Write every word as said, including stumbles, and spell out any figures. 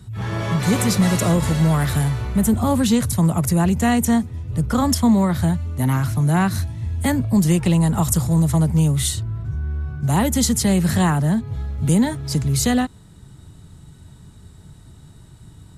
Dit is Met het oog op morgen. Met een overzicht van de actualiteiten, de krant van morgen, Den Haag vandaag en ontwikkelingen en achtergronden van het nieuws. Buiten is het zeven graden, binnen zit Lucella.